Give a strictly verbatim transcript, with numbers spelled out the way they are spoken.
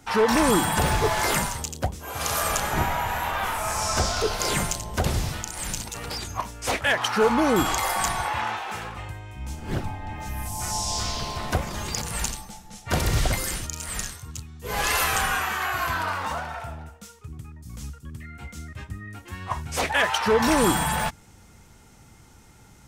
Your move! Extra move! Extra move!